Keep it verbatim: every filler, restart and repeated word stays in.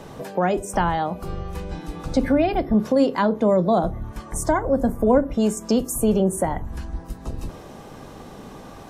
bright style. To create a complete outdoor look, start with a four-piece deep seating set.